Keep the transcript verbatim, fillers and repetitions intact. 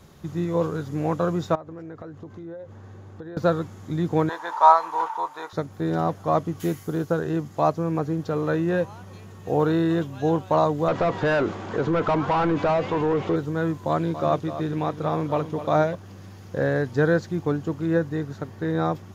थी और इस मोटर भी साथ में निकल चुकी है। प्रेशर लीक होने के कारण दोस्तों देख सकते हैं आप काफ़ी तेज प्रेशर, एक पास में मशीन चल रही है और ये एक बोर्ड पड़ा हुआ था फेल, इसमें कम पानी था तो दोस्तों इसमें भी पानी काफ़ी तेज मात्रा में बढ़ चुका है। जरेस की खुल चुकी है, देख सकते हैं आप।